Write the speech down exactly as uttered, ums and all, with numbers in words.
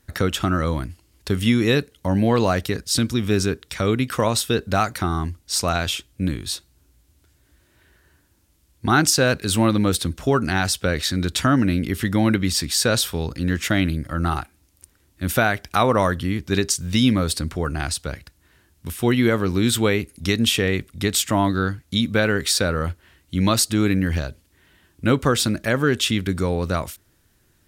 Coach Hunter Owen. To view it or more like it, simply visit cody crossfit dot com slash news. Mindset is one of the most important aspects in determining if you're going to be successful in your training or not. In fact, I would argue that it's the most important aspect. Before you ever lose weight, get in shape, get stronger, eat better, et cetera, you must do it in your head. No person ever achieved a goal without